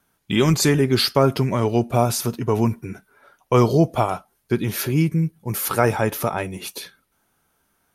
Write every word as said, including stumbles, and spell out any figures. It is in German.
Die unzählige Spaltung Europas wird überwunden. Europa wird in Frieden und Freiheit vereinigt.